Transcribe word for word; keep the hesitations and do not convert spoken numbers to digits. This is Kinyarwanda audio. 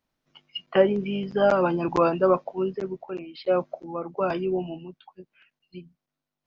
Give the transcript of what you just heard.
zitari nziza Abanyarwanda bakunze gukoresha ku barwayi bo mu mutwe